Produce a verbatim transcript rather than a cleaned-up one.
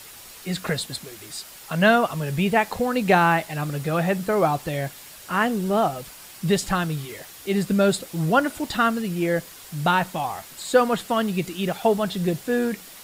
is Christmas movies. I know I'm going to be that corny guy, and I'm going to go ahead and throw out there, I love this time of year. It is the most wonderful time of the year by far. So much fun. You get to eat a whole bunch of good food.